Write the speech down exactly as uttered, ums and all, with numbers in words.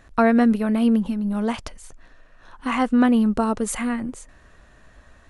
I remember your naming him in your letters. I have money in Barbara's hands.